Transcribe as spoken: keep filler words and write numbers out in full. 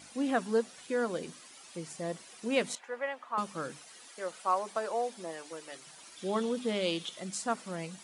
"We have lived purely," they said. "We have striven and conquered." They were followed by old men and women, worn with age and suffering,